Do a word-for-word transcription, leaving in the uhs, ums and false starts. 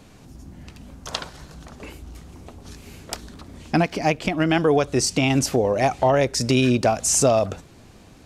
And I can't, I can't remember what this stands for, at R X D dot sub.